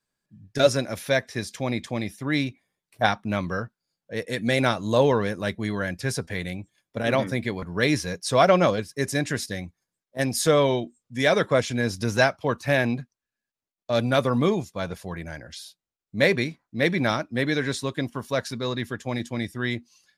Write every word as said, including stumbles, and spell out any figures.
doesn't affect his twenty twenty-three cap number. It, it may not lower it like we were anticipating, but I don't mm-hmm. think it would raise it. So I don't know. It's it's interesting. And so the other question is, does that portend another move by the 49ers? Maybe, maybe not. Maybe they're just looking for flexibility for twenty twenty-three.